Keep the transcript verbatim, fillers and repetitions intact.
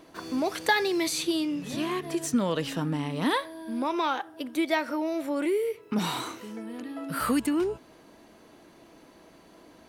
Mocht dat niet misschien? Jij hebt iets nodig van mij, hè? Mama, ik doe dat gewoon voor u. Oh, goed doen?